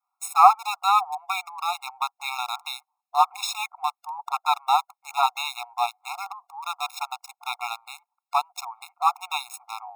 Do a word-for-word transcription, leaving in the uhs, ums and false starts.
ಸಾವಿರದ ಒಂಬೈನೂರ ಎಂಬತ್ತೇಳರಲ್ಲಿ ಅಭಿಷೇಕ್ ಮತ್ತು ಖತರ್ನಾಕ್ ಇರಾದೆ ಎಂಬ ಎರಡು ದೂರದರ್ಶನ ಚಿತ್ರಗಳಲ್ಲಿ ಪಂಚೋಲಿ ಅಭಿನಯಿಸಿದರು.